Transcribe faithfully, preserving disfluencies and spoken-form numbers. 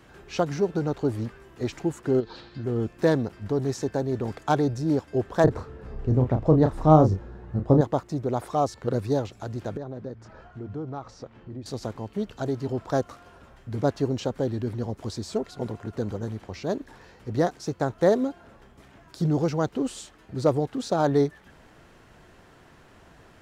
chaque jour de notre vie. Et je trouve que le thème donné cette année, donc « Allez dire aux prêtres », qui est donc la première phrase, la première partie de la phrase que la Vierge a dite à Bernadette le deux mars mille huit cent cinquante-huit, « Allez dire aux prêtres de bâtir une chapelle et de venir en procession », qui sera donc le thème de l'année prochaine, eh bien c'est un thème qui nous rejoint tous. Nous avons tous à aller